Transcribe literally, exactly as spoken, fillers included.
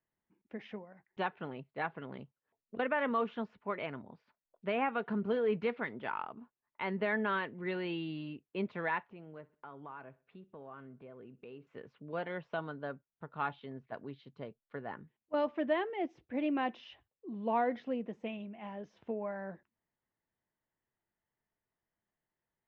For sure. Definitely. Definitely. What about emotional support animals? They have a completely different job, and they're not really interacting with a lot of people on a daily basis. What are some of the precautions that we should take for them? Well, for them, it's pretty much largely the same as for